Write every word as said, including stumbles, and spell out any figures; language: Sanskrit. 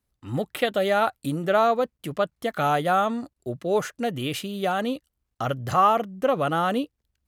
मुख्यतया इन्द्रावत्युपत्यकायाम् उपोष्णदेशीयानि अर्धार्द्रवनानि